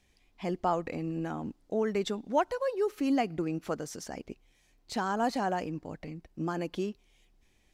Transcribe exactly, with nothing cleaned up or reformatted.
help out in um, old age, whatever you feel like doing for the society. Chala chala important. Manaki